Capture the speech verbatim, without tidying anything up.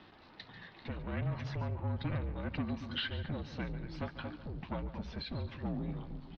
Der Weihnachtsmann holte ein weiteres Geschenk aus seinem Sack und wandte sich an Florian.